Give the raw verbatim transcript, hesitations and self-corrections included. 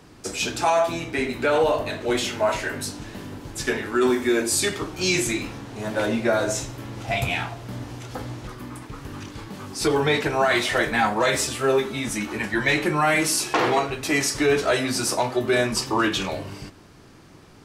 Some shiitake, baby bella, and oyster mushrooms. It's gonna be really good, super easy, and uh, you guys hang out. So we're making rice right now. Rice is really easy, and if you're making rice, you want it to taste good, I use this Uncle Ben's Original.